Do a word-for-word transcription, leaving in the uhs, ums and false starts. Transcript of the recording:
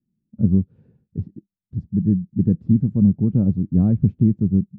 Also, ich das mit den mit der Tiefe von 'ner Grotte, also ja, ich verstehe es, dass er